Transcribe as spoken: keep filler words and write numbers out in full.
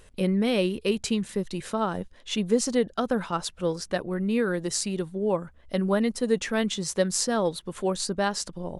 In May eighteen fifty-five, she visited other hospitals that were nearer the seat of war and went into the trenches themselves before Sebastopol.